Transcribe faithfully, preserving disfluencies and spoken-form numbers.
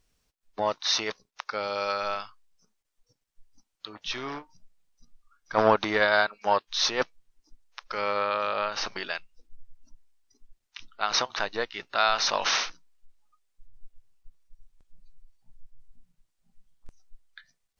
mode shift ke tujuh, kemudian mode shift ke sembilan. Langsung saja kita solve.